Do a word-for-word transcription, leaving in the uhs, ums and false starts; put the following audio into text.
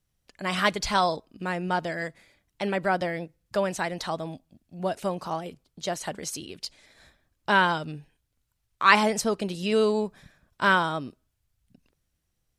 and I had to tell my mother and my brother and go inside and tell them what phone call I just had received. Um, I hadn't spoken to you. Um,